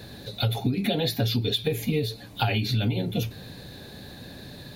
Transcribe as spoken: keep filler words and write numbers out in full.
Adjudican estas subespecies a aislamientos